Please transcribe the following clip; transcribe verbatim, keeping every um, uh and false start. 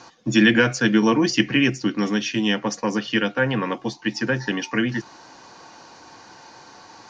Делегация Беларуси приветствует назначение посла Захира Танина на пост председателя межправительственного